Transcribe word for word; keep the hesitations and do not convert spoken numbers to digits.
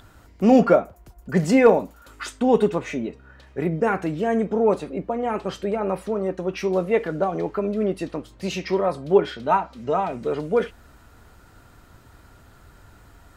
Ну-ка, где он? Что тут вообще есть? Ребята, я не против. И понятно, что я на фоне этого человека, да, у него комьюнити там в тысячу раз больше, да, да, даже больше.